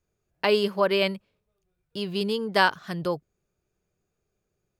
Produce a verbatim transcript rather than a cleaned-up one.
ꯑꯩ ꯍꯣꯔꯦꯟ ꯏꯚꯤꯅꯤꯡꯗ ꯍꯟꯗꯣꯛ